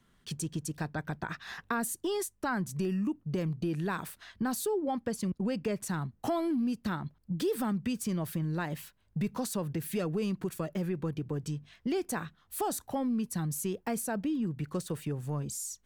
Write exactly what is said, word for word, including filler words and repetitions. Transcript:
kitikiti katakata. As instant dey look dem dey laugh, na so one person wey get am come meet am, give am beating of im life because of the fear wey im put for everybody body. Later, first come meet am say, I sabi you because of your voice.